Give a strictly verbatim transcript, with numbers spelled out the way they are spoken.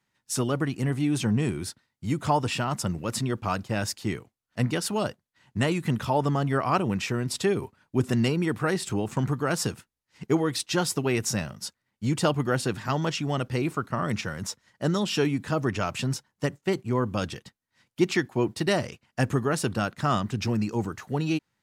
Celebrity interviews or news, you call the shots on what's in your podcast queue. And guess what? Now you can call them on your auto insurance too with the Name Your Price tool from Progressive. It works just the way it sounds. You tell Progressive how much you want to pay for car insurance, and they'll show you coverage options that fit your budget. Get your quote today at progressive dot com to join the over twenty-eight.